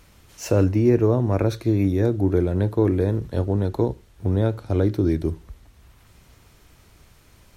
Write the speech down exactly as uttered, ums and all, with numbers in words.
Zaldieroa marrazkigileak gure laneko lehen eguneko uneak alaitu ditu.